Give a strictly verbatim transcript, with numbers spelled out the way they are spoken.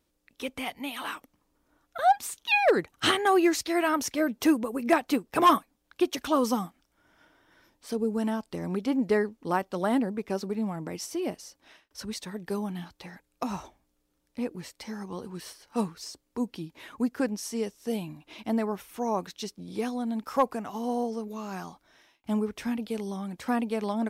Get that nail out. I'm scared. I know you're scared. I'm scared too, but we got to. Come on, get your clothes on. So we went out there, and we didn't dare light the lantern because we didn't want anybody to see us. So we started going out there. Oh, it was terrible. It was so spooky. We couldn't see a thing, and there were frogs just yelling and croaking all the while. And we were trying to get along and trying to get along. And